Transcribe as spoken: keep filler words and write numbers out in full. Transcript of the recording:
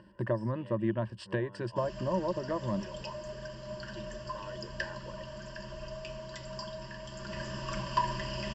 The government of the United States is like no other government.